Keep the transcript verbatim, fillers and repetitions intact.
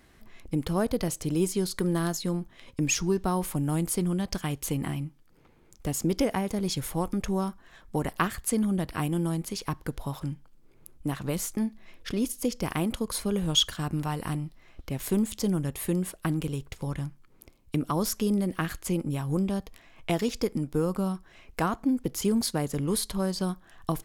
nimmt heute das Thelesius-Gymnasium im Schulbau von neunzehnhundertdreizehn ein. Das mittelalterliche Pfortentor wurde achtzehnhunderteinundneunzig abgebrochen. Nach Westen schließt sich der eindrucksvolle Hirschgrabenwall an, der fünfzehnhundertfünf angelegt wurde. Im ausgehenden achtzehnten Jahrhundert errichteten Bürger Garten- bzw. Lusthäuser auf